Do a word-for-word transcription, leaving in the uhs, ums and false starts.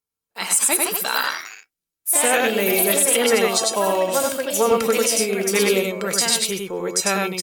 Let's hope for that. Certainly, this image of one point two million British people returning